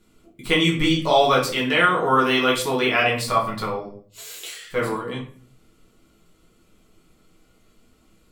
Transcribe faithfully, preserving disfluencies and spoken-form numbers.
can you beat all that's in there, or are they like slowly adding stuff until February?